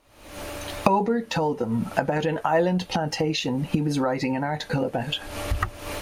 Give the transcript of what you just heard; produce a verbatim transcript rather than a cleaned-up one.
Ober told them about an island plantation he was writing an article about.